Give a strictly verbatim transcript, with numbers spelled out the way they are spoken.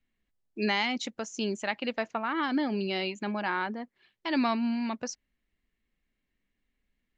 né? Tipo assim, será que ele vai falar, ah, não, minha ex-namorada era uma, uma pessoa